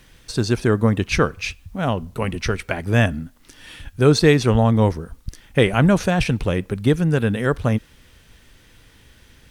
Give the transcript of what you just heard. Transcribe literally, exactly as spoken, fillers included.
as if they were going to church. Well, going to church back then. Those days are long over. Hey, I'm no fashion plate, but given that an airplane